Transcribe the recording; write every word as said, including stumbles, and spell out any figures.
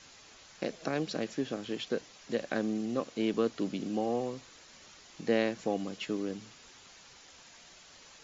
At times I feel frustrated that I'm not able to be more there for my children.